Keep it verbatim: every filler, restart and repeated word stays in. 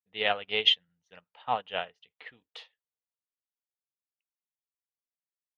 the allegations and apologize to Coote.